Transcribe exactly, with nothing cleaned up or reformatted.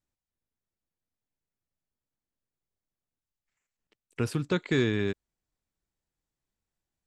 Resulta que